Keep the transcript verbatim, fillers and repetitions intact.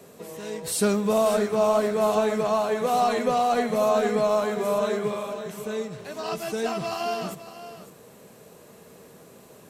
Say vay vay vay vay vay vay vay vay vay vay. İmam el Zaman.